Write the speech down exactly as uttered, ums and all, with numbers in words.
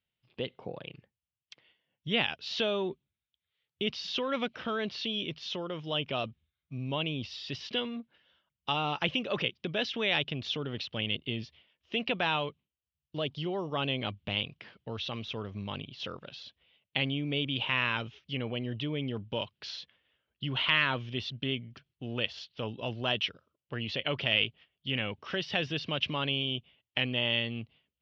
Bitcoin? Yeah, so it's sort of a currency. It's sort of like a money system. Uh, I think, okay, the best way I can sort of explain it is think about like you're running a bank or some sort of money service. And you maybe have, you know, when you're doing your books, you have this big list, a, a ledger, where you say, okay, you know, Chris has this much money, and then